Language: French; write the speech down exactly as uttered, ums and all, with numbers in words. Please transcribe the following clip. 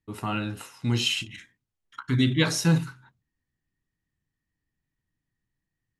Enfin, pff, moi, je, suis- je connais personne.